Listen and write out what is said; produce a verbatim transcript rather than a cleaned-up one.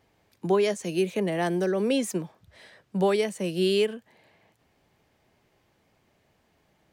voy a seguir generando lo mismo. Voy a seguir